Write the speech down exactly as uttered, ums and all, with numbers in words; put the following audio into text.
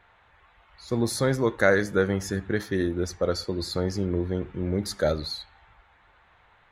Soluções locais devem ser preferidas para soluções em nuvem em muitos casos.